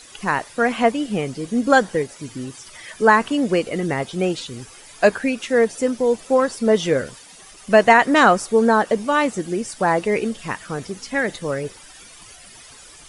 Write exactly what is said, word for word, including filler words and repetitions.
cat for a heavy-handed and bloodthirsty beast, lacking wit and imagination, a creature of simple force majeure. But that mouse will not advisedly swagger in cat-haunted territory.